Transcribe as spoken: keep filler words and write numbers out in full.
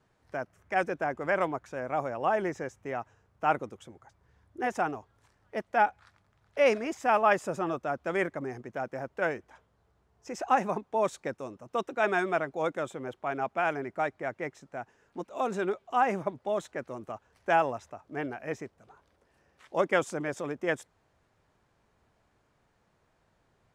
että käytetäänkö veronmaksajien rahoja laillisesti ja tarkoituksenmukaisesti. Ne sanoo, että ei missään laissa sanota, että virkamiehen pitää tehdä töitä. Siis aivan posketonta. Totta kai mä ymmärrän, kun oikeusasiamies painaa päälle, niin kaikkea keksitään, mutta on se nyt aivan posketonta tällaista mennä esittämään. Oikeusasiamies oli tietysti